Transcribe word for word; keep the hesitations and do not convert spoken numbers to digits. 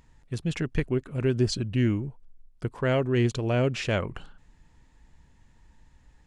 As Mister Pickwick uttered this adieu, the crowd raised a loud shout.